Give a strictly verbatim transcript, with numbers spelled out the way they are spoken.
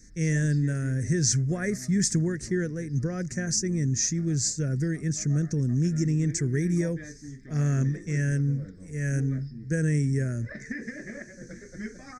And uh, his wife used to work here at Leighton Broadcasting, and she was uh, very instrumental in me getting into radio, um, and and been a uh,